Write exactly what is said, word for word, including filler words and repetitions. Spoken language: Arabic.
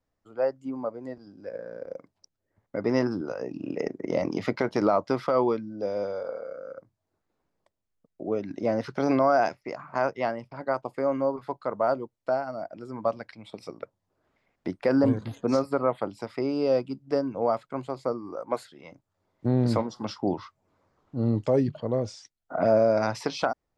النزولات دي وما بين ال ما بين ال يعني فكرة العاطفة وال وال يعني فكرة ان هو في ح... يعني في حاجة عاطفية وان هو بيفكر بعقله وبتاع. انا لازم ابعت لك المسلسل ده، بيتكلم مم. بنظرة فلسفية جدا. هو على فكرة مسلسل مصري يعني، بس هو مم. مش مشهور. مم. طيب خلاص. أه هسيرش